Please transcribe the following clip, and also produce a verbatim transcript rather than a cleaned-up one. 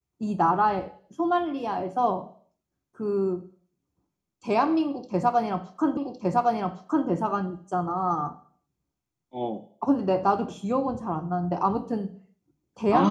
이 나라에 소말리아에서 그 대한민국 대사관이랑 북한 미국 대사관이랑 북한 대사관 있잖아. 어. 아 근데 내, 나도 기억은 잘 안 나는데 아무튼 대한